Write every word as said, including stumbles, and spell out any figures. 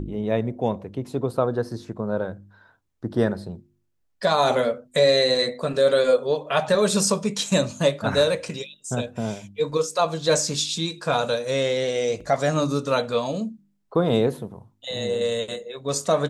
E aí me conta, o que que você gostava de assistir quando era pequeno, assim? Cara, é, quando eu era. o- Até hoje eu sou pequeno, né? Quando eu era criança, eu gostava de assistir, cara, é, Caverna do Dragão. Conheço, pô. Conheço. É, eu gostava